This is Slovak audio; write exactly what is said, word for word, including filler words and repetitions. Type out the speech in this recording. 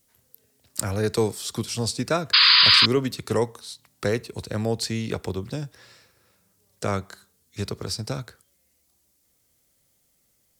Ale je to v skutočnosti tak. Ak si urobíte krok päť od emócií a podobne, tak je to presne tak.